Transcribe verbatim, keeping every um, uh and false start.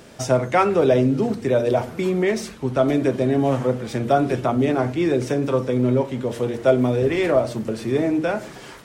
Acercando la industria de las pymes, justamente tenemos representantes también aquí del Centro Tecnológico Forestal Maderero, a su presidenta,